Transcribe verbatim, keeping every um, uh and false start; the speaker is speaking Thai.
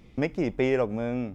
ไม่กี่ปีหรอกมึง